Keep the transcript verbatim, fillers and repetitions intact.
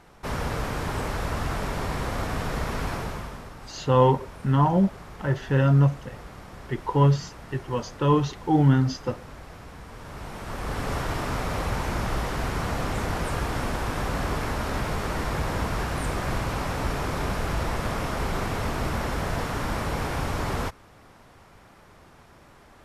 So now I fear nothing, because it was those omens that